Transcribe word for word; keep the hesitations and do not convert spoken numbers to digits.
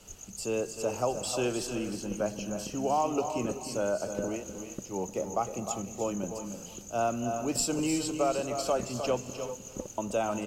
to, to help service leavers and veterans who are looking at uh, a career or getting back into employment, um, with some news about an exciting job on down in